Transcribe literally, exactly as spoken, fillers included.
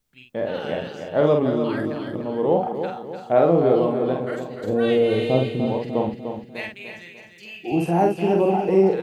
يعني اغلب ال- لما بروح اغلبه بيبقى ملاك، آه، فرش ومقطم. وساعات كده بروح ايه